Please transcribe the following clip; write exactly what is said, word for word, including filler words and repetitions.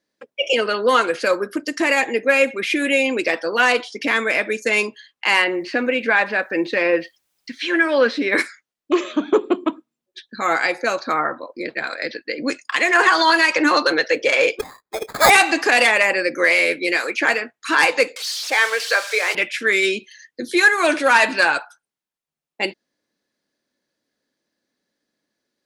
taking a little longer. So we put the cutout in the grave, we're shooting, we got the lights, the camera, everything. And somebody drives up and says, the funeral is here. I felt horrible, you know. We, I don't know how long I can hold them at the gate. Grab the cutout out of the grave, you know. We try to hide the camera stuff behind a tree. The funeral drives up.